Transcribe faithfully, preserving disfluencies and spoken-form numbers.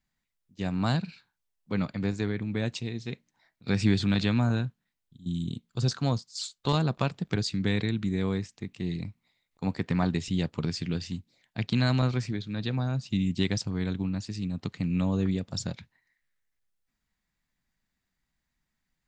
llamar, bueno, en vez de ver un V H S, recibes una llamada y, o sea, es como s- toda la parte, pero sin ver el video este que como que te maldecía, por decirlo así. Aquí nada más recibes una llamada si llegas a ver algún asesinato que no debía pasar.